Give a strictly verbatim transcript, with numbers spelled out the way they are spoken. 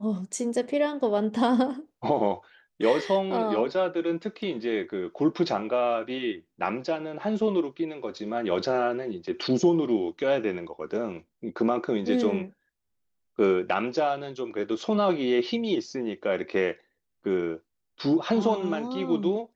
어 진짜 필요한 거 많다. 어 여성 어. 여자들은 특히 이제 그 골프 장갑이 남자는 한 손으로 끼는 거지만 여자는 이제 두 손으로 껴야 되는 거거든. 그만큼 이제 좀 음. 그 남자는 좀 그래도 손아귀에 힘이 있으니까 이렇게 그 두 한 손만 아. 끼고도